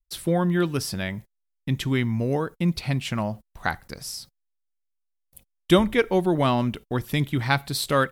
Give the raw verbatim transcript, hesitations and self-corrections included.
transform your listening into a more intentional practice. Don't get overwhelmed or think you have to start